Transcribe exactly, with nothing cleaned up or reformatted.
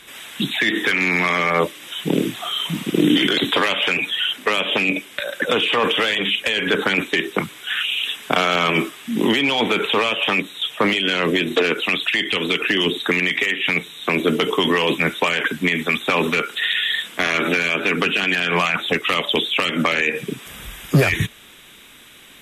system, uh, Russian, Russian uh, short-range air defense system. Um, we know that Russians familiar with the transcript of the crew's communications on the Baku-Grozny flight admit themselves that uh, the Azerbaijani Alliance aircraft was struck by... Yeah.